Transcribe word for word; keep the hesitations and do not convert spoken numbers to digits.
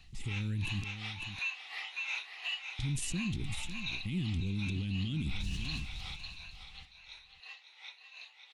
care and condescension, and willing to lend money.